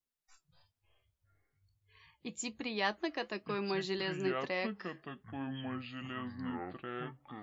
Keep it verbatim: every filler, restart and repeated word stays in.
Идти приятно-ка такой мой железный трек.